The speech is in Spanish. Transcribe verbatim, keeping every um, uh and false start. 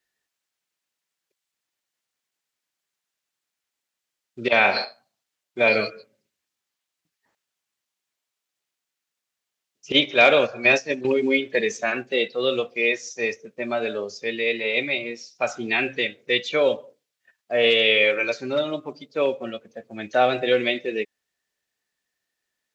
Ya, claro. Sí, claro, se me hace muy, muy interesante todo lo que es este tema de los L L M, es fascinante. De hecho, eh, relacionándolo un poquito con lo que te comentaba anteriormente de